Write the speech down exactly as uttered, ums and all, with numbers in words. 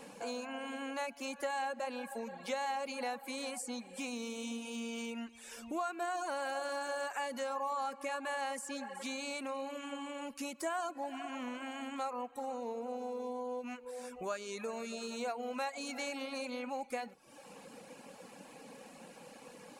إن كتاب الفجار لفي سجين وما أدراك ما سجين كتاب مرقوم ويل يومئذ للمكذبين